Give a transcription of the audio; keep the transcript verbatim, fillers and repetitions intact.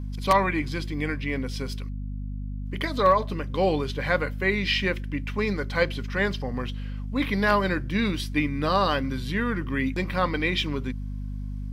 It's already existing energy in the system. Because our ultimate goal is to have a phase shift between the types of transformers, we can now introduce the non, the zero degree, in combination with the